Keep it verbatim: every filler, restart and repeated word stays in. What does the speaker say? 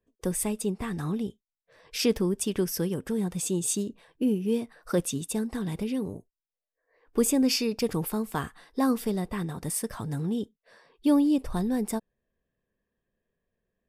都塞进大脑里，试图记住所有重要的信息、预约和即将到来的任务。不幸的是，这种方法浪费了大脑的思考能力，用一团乱糟